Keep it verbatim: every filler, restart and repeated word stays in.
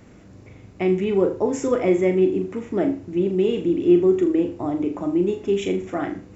and we will also examine improvement we may be able to make on the communication front